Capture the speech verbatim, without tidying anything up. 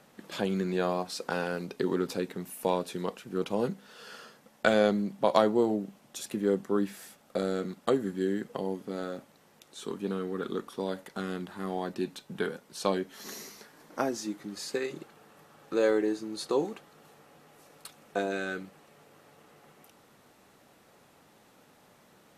pain in the arse and it would have taken far too much of your time. Um, but I will just give you a brief um, overview of uh, sort of, you know, what it looks like and how I did do it. So, as you can see, there it is installed. Um,